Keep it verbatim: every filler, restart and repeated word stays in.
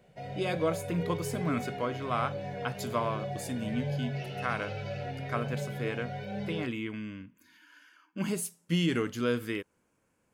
E agora você tem toda semana, você pode ir lá, ativar o sininho que, cara, cada terça-feira tem ali um, um respiro de leveza.